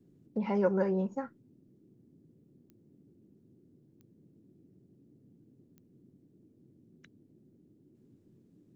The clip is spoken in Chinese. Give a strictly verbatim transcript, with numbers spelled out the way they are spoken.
你还有没有印象？